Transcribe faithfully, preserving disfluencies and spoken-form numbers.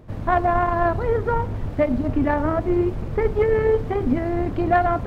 à la raison. C'est Dieu qui l'a rendu, c'est Dieu, c'est Dieu qui l'a rendu.